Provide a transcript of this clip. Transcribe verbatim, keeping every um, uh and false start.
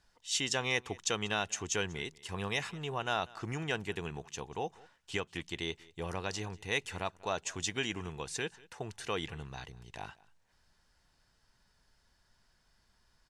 시장의 독점이나 조절 및 경영의 합리화나 금융 연계 등을 목적으로 기업들끼리 여러 가지 형태의 결합과 조직을 이루는 것을 통틀어 이루는 말입니다.